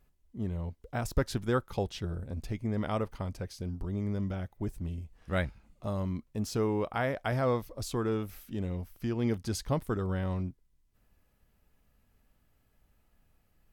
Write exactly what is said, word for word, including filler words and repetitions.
you know, aspects of their culture and taking them out of context and bringing them back with me. Right. Um, and so I, I have a sort of, you know, feeling of discomfort around